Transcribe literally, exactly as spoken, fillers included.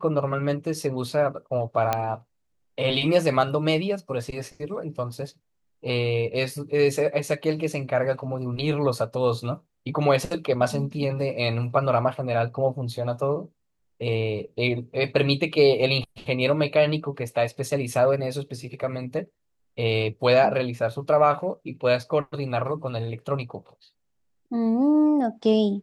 normalmente se usa como para eh, líneas de mando medias, por así decirlo. Entonces, eh, es, es, es aquel que se encarga como de unirlos a todos, ¿no? Y como es el que más entiende en un panorama general cómo funciona todo, eh, él, eh, permite que el ingeniero mecánico que está especializado en eso específicamente eh, pueda realizar su trabajo y puedas coordinarlo con el electrónico, pues. Mm, ok.